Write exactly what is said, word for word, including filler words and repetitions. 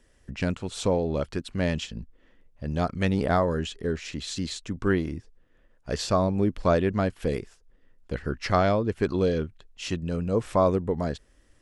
Her gentle soul left its mansion, and not many hours ere she ceased to breathe, I solemnly plighted my faith that her child, if it lived, should know no father but myself.